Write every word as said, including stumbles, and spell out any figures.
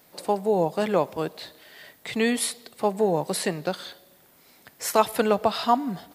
for våre lovbrudd, knust for våre synder. Straffen lå på ham